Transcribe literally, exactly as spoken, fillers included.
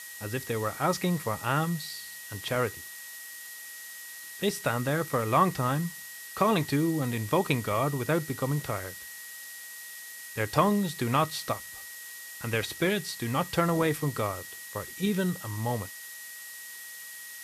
as if they were asking for alms and charity. They stand there for a long time, calling to and invoking God without becoming tired. Their tongues do not stop, and their spirits do not turn away from God for even a moment.